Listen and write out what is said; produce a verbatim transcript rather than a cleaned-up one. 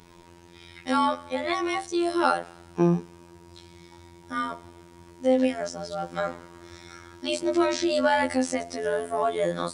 Ja, är det med eftergehör? Mm. Ja, det menas alltså att man lyssnar på en skiva eller kassett eller radio eller något.